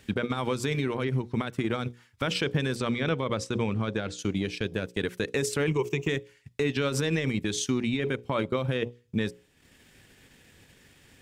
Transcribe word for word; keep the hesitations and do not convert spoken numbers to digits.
به مواضع نیروهای حکومت ایران و شبه نظامیان وابسته به اونها در سوریه شدت گرفته. اسرائیل گفته که اجازه نمیده سوریه به پایگاه نظامی